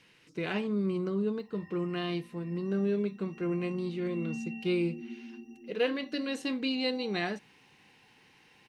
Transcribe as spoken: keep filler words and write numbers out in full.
Este, ay, mi novio me compró un iPhone, mi novio me compró un anillo de no sé qué. Realmente no es envidia ni nada,